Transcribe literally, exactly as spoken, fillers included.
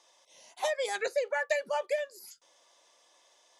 Heavy undersea birthday pumpkins!